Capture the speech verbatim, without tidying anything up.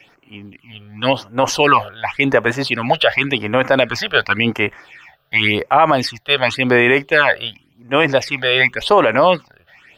y, y no, no solo la gente A P C, sino mucha gente que no está en A P C, pero también que eh, ama el sistema en siembra directa, y no es la siembra directa sola, ¿no?